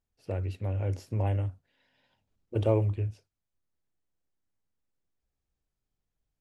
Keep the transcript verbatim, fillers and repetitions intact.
sage ich mal, als Miner. Aber darum geht's.